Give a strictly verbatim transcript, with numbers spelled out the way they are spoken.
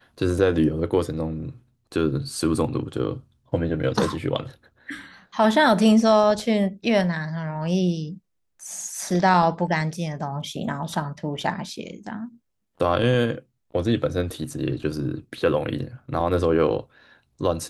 就是在旅游的过程中就是食物中毒，就后面就没有再继续玩了。好像有听说去越南很容易吃到不干净的东西，然后上吐下泻这样。对啊，因为我自己本身体质也就是比较容易，然后那时候又乱吃